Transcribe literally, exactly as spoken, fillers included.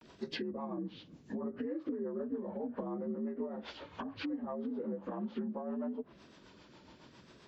The two bonds. What appears to be a regular old barn in the Midwest actually houses an advanced environmental